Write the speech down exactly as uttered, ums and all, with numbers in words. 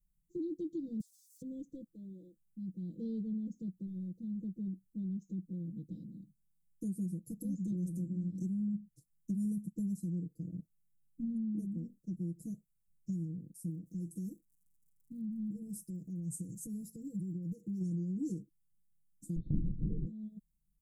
その時にその人となんか英語の人と韓国語の人とみたいな、そうそうそう片方の人がいろんないろんなことが喋るから、うん、なんか多分かあのその相手の人を合わせ、その人の語彙でになるようにそういうことで。